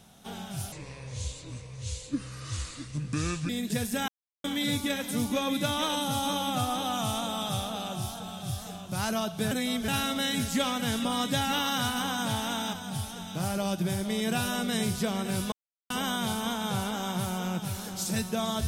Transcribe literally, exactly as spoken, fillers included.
این که زن میگه تو گودال برات بمیرم ای جان مادر، برات بمیرم ای جان مادر، صدات